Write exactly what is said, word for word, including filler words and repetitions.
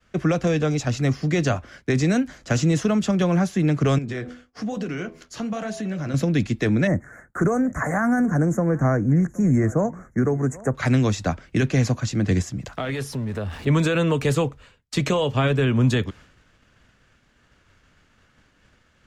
블라터 회장이 자신의 후계자 내지는 자신이 수렴 청정을 할 수 있는 그런 이제 후보들을 선발할 수 있는 가능성도 있기 때문에 그런 다양한 가능성을 다 읽기 위해서 유럽으로 직접 가는 것이다. 이렇게 해석하시면 되겠습니다. 알겠습니다. 이 문제는 뭐 계속 지켜봐야 될 문제고요.